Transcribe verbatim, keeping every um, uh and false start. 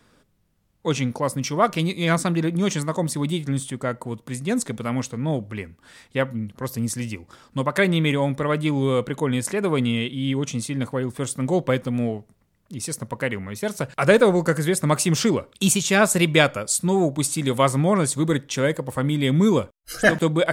Очень классный чувак. Я, не, я, на самом деле, не очень знаком с его деятельностью как вот президентской, потому что, ну, блин, я просто не следил. Но, по крайней мере, он проводил прикольные исследования и очень сильно хвалил First and Go, поэтому, естественно, покорил мое сердце. А до этого был, как известно, Максим Шило. И сейчас ребята снова упустили возможность выбрать человека по фамилии Мыло, чтобы